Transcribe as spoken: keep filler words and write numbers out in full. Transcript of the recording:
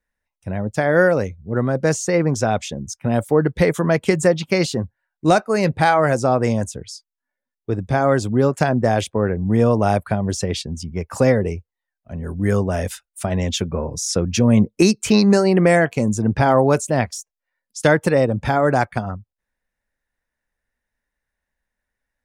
Can I retire early? What are my best savings options? Can I afford to pay for my kids' education? Luckily, Empower has all the answers. With Empower's real-time dashboard and real live conversations, you get clarity on your real-life financial goals. So join eighteen million Americans and Empower what's next. Start today at empower dot com.